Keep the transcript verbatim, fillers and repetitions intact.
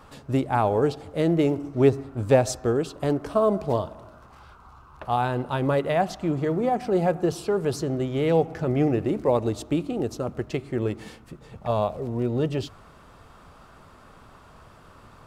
the hours, ending with vespers and compline. And I might ask you here, we actually have this service in the Yale community, broadly speaking. It's not particularly uh, religious.